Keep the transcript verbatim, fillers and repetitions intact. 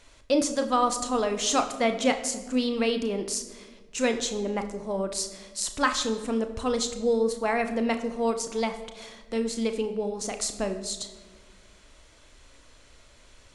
Into the vast hollow shot their jets of green radiance, drenching the metal hordes, splashing from the polished walls wherever the metal hordes had left those living walls exposed.